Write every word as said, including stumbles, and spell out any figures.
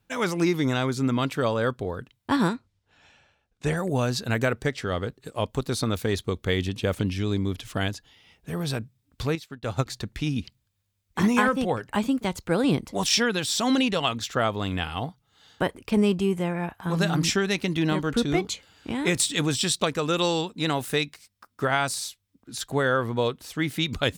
I was leaving and I was in the Montreal airport. Uh-huh. There was, and I got a picture of it. I'll put this on the Facebook page at Jeff and Julie Moved to France. There was a place for dogs to pee in the I, airport. I think, I think that's brilliant. Well, sure, there's so many dogs traveling now. But can they do their um, Well, they, I'm sure they can do number two. Yeah. It's It was just like a little, you know, fake grass square of about three feet by